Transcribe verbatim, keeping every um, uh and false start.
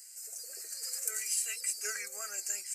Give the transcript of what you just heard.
thirty-six, thirty-one, I think.